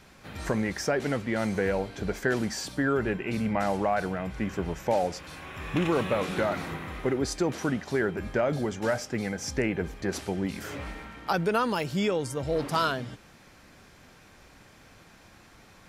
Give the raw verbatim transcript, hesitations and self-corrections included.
From the excitement of the unveil to the fairly spirited eighty mile ride around Thief River Falls, we were about done, but it was still pretty clear that Doug was resting in a state of disbelief. I've been on my heels the whole time.